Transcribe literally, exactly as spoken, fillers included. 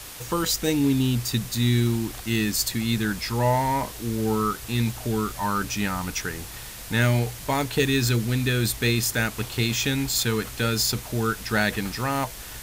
First thing we need to do is to either draw or import our geometry. Now, Bobcat is a Windows-based application, so it does support drag and drop,